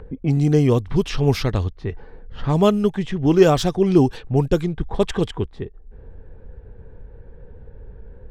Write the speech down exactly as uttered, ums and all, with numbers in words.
ইঞ্জিনে এই অদ্ভুত সমস্যাটা হচ্ছে। সামান্য কিছু বলে আশা করলেও মনটা কিন্তু খচখচ করছে।